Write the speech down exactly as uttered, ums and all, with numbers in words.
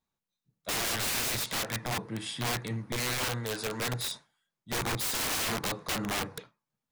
And when we started to appreciate imperial measurements, you could see them convert.